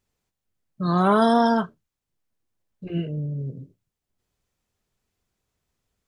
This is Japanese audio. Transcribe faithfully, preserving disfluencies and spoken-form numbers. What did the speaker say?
ああ、うん。